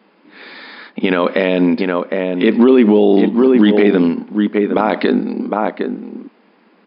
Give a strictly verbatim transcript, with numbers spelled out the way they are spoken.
You know, and you know, and it really will it really repay will them repay them back and back and